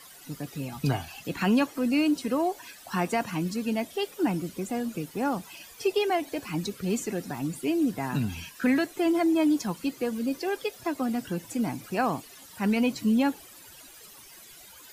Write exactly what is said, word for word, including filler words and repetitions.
돼요. 네. 이 박력분은 주로 과자 반죽이나 케이크 만들 때 사용되고요. 튀김할 때 반죽 베이스로도 많이 쓰입니다. 음. 글루텐 함량이 적기 때문에 쫄깃하거나 그렇진 않고요. 반면에 중력